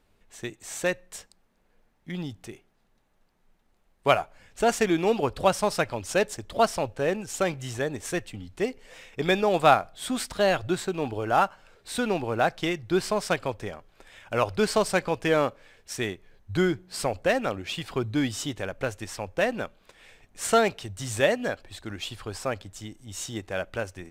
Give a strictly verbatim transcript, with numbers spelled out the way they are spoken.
c'est sept unités. Voilà, ça c'est le nombre trois cent cinquante-sept, c'est trois centaines, cinq dizaines et sept unités. Et maintenant on va soustraire de ce nombre-là, ce nombre-là qui est deux cent cinquante et un. Alors deux cent cinquante et un, c'est deux centaines, hein, le chiffre deux ici est à la place des centaines. cinq dizaines, puisque le chiffre cinq ici est à la place des